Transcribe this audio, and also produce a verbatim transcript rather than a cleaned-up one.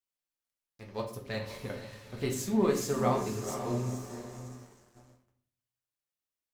And what's the plan here? Okay, Suho is surrounding his own